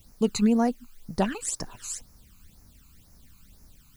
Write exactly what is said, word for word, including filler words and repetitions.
looked to me like dye stuffs.